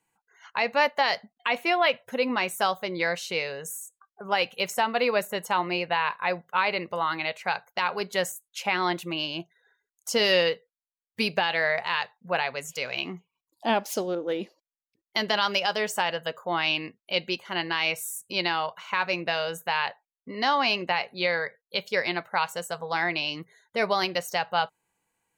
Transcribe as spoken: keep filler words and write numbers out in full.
I bet that I feel like putting myself in your shoes. Like if somebody was to tell me that I, I didn't belong in a truck, that would just challenge me to be better at what I was doing. Absolutely. And then on the other side of the coin, it'd be kind of nice, you know, having those that knowing that you're, if you're in a process of learning, they're willing to step up